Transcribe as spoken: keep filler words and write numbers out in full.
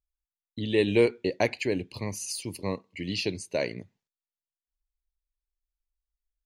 Il est le et actuel prince souverain du Liechtenstein.